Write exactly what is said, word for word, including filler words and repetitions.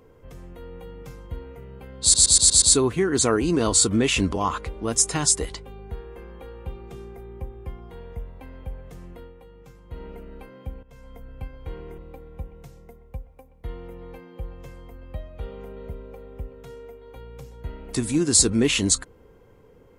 So here is our email submission block. Let's test it. To view the submissions,